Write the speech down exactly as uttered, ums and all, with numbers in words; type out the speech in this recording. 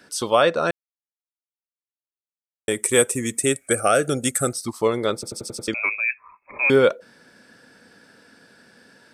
zu weit ein. Kreativität behalten und die kannst du voll und ganz für